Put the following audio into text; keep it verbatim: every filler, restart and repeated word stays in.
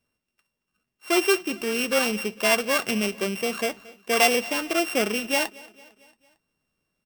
Fue sustituido en su cargo en el Consejo por Alejandro Zorrilla